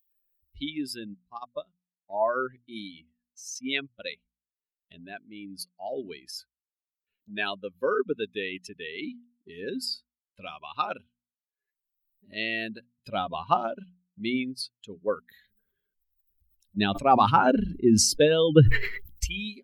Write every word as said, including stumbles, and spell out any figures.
P is in Papa, R E, siempre, and that means always. Now, the verb of the day today is trabajar, and trabajar means to work. Now, trabajar is spelled T